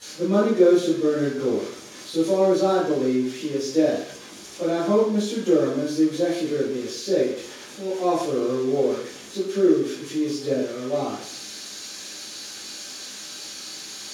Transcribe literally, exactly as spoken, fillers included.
The money goes to Bernard Gore. So far as I believe, she is dead. But I hope Mister Durham, as the executor of the estate, will offer a reward to prove if he is dead or alive.